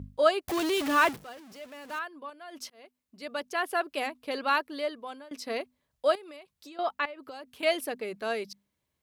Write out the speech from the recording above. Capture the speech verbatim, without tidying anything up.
ओहि कुली घाट पर जे मैदान बनल छै जे बच्चासबकेँ खेलबाक लेल बनल छै ओहिमे कियो आबि कऽ खेल सकैत अछि।